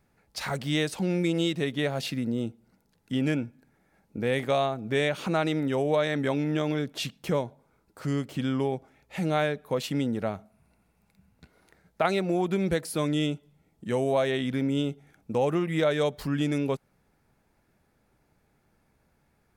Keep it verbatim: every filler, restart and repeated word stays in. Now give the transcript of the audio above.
자기의 성민이 되게 하시리니 이는 내가 내 하나님 여호와의 명령을 지켜 그 길로 행할 것임이니라. 땅의 모든 백성이 여호와의 이름이 너를 위하여 불리는 것